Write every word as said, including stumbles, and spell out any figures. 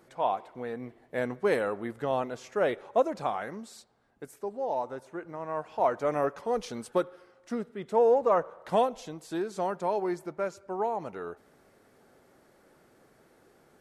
taught when and where we've gone astray. Other times, it's the law that's written on our heart, on our conscience. But truth be told, our consciences aren't always the best barometer.